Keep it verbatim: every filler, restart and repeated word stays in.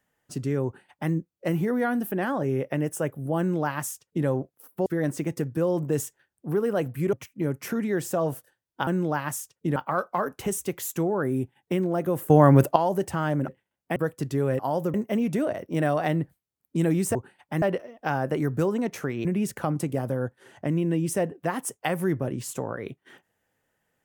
to do. And and here we are in the finale, and it's like one last, you know, full experience to get to build this really like beautiful, you know, true to yourself, one last, you know, art, artistic story in Lego form with all the time and, and brick to do it, all the, and, and you do it, you know, and, you know, you said, and uh, that you're building a tree, communities come together, and, you know, you said that's everybody's story.